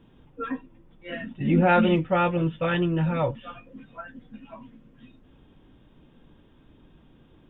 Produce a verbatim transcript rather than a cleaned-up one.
Did you have any problems finding the house?